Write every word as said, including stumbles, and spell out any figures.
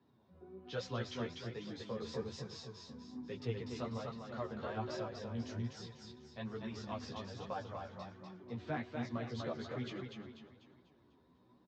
Just like trees, they use photosynthesis. They take in sunlight, carbon dioxide, and nutrients, and release oxygen as a byproduct. In fact, these microscopic creatures